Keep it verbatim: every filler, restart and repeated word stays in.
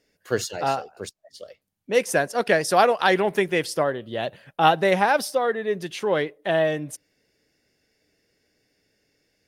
Precisely. Uh, precisely. Makes sense. Okay. So I don't, I don't think they've started yet. Uh, they have started in Detroit, and